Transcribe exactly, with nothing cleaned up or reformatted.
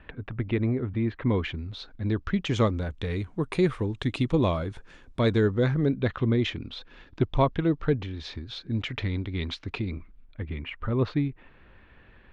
at the beginning of these commotions, and their preachers on that day were careful to keep alive, by their vehement declamations, the popular prejudices entertained against the king, against prelacy,